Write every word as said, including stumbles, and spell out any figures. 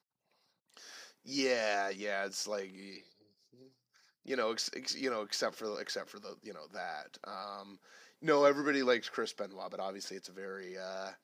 Yeah, yeah, it's like, you know, ex, ex, you know, except for except for the, you know, that. Um, no, everybody likes Chris Benoit, but obviously it's a very, uh,